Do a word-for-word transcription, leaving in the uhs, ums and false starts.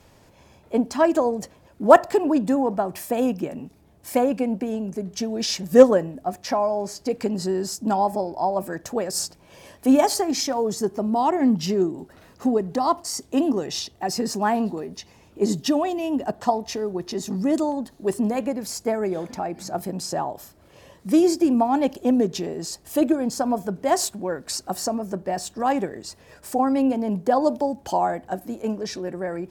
Entitled, "What Can We Do About Fagin?" Fagin being the Jewish villain of Charles Dickens's novel Oliver Twist, the essay shows that the modern Jew who adopts English as his language is joining a culture which is riddled with negative stereotypes of himself. These demonic images figure in some of the best works of some of the best writers, forming an indelible part of the English literary